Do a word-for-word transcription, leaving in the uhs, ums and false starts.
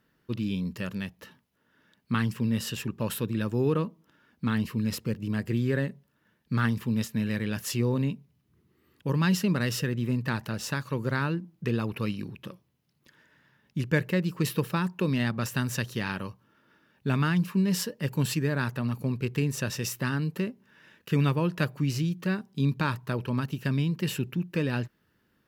di internet. Mindfulness sul posto di lavoro, mindfulness per dimagrire, mindfulness nelle relazioni. Ormai sembra essere diventata il sacro graal dell'autoaiuto. Il perché di questo fatto mi è abbastanza chiaro. La mindfulness è considerata una competenza a sé stante che una volta acquisita impatta automaticamente su tutte le altre